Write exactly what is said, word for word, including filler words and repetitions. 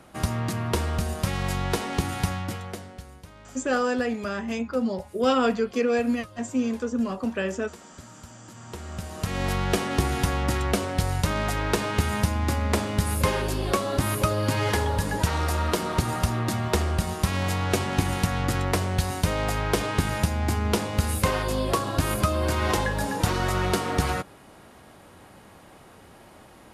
Usado la imagen como, wow, yo quiero verme así, entonces me voy a comprar esas.